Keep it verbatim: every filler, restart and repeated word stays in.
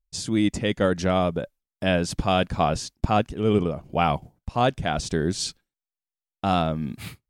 we take our job as podcast pod wow podcasters um